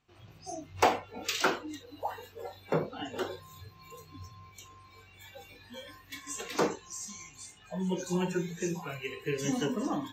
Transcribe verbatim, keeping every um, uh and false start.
Ama bunu çok dikkat etmen gerekiyor mesela, tamam mı?